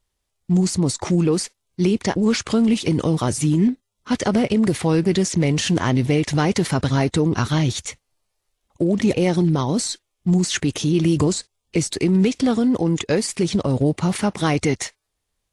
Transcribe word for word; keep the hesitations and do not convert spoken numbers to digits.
Mus musculus lebte ursprünglich in Eurasien, hat aber im Gefolge des Menschen eine weltweite Verbreitung erreicht. O. die Ehrenmaus, Mus spiceligus, ist im mittleren und östlichen Europa verbreitet.